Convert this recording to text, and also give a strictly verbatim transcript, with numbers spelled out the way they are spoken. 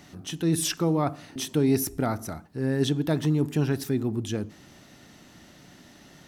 Czy to jest szkoła, czy to jest praca, żeby także nie obciążać swojego budżetu.